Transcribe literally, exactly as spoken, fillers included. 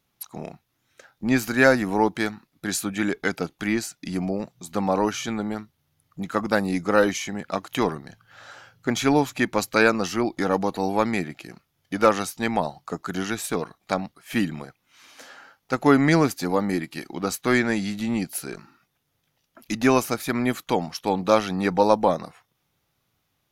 Не зря Европе присудили этот приз ему с доморощенными, никогда не играющими актерами. Кончаловский постоянно жил и работал в Америке, и даже снимал, как режиссер, там фильмы. Такой милости в Америке удостоены единицы. И дело совсем не в том, что он даже не Балабанов.